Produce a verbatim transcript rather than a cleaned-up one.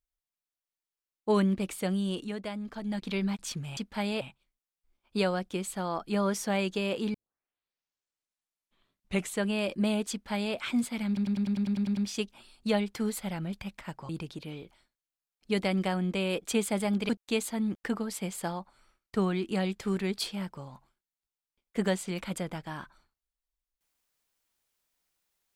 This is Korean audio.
온 백성이 요단 건너기를 마침에 지파에 여호와께서 여호수아에게 일 백성의 매 지파에 한 사람씩 열두 사람을 택하고 이르기를 요단 가운데 제사장들이 굳게 선 그곳에서 돌 열두를 취하고 그것을 가져다가